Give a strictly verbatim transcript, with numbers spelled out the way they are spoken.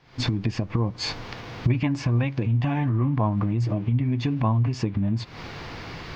with this approach. We can select the entire room boundaries or individual boundary segments